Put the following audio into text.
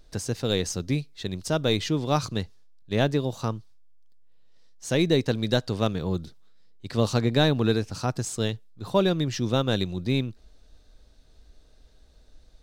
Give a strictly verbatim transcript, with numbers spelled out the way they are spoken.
את הספר היסודי שנמצא ביישוב רחמה, ליד ירוחם. סעידה היא תלמידה טובה מאוד. היא כבר חגגה יום הולדת אחת עשרה, בכל יום עם שובה מהלימודים.